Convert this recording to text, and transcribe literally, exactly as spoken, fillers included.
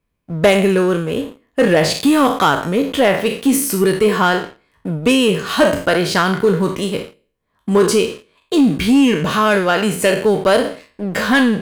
بنگلور میں رش کے اوقات میں ٹریفک کی صورتحال بے حد پریشان کن ہوتی ہے۔ مجھے ان بھیڑ بھاڑ والی سڑکوں پر گھنٹوں